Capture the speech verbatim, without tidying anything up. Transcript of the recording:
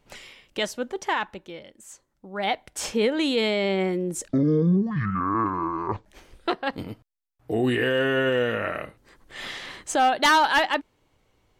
Guess what the topic is? Reptilians. Oh, yeah. Oh, yeah. So now I, I